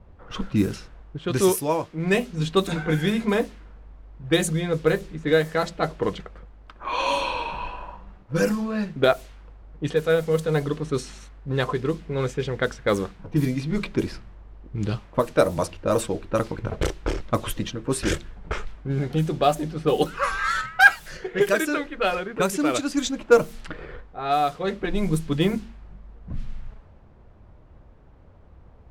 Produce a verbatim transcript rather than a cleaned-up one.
Защо ти ес? Защото... Десислава? Не, защото го предвидихме десет години напред и сега е хаштаг Project. Верно е! Да. И след това имахме още една група с някой друг, но не сещам как се казва. А ти винаги си бил китарист? Да. Каква китара? Бас китара, сол китара, каква китара? Акустична, какво си е? Нито бас, нито сол. Е, как се, китара, как се научи да свириш на китара? А, ходих при един господин.